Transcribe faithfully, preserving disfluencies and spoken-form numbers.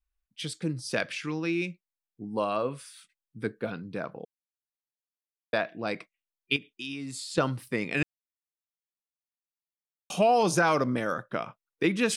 just conceptually love the Gun Devil. That like it is something, and it calls out America. They just